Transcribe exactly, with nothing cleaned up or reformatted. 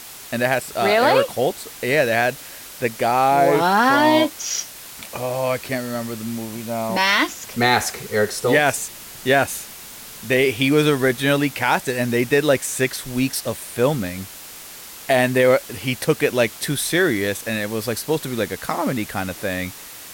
And it has uh, really? Eric Holtz. Yeah, they had the guy. What? From, oh, I can't remember the movie now. Mask. Mask. Eric Stoltz. Yes, yes. They he was originally casted, and they did like six weeks of filming, and they were he took it like too serious, and it was like supposed to be like a comedy kind of thing,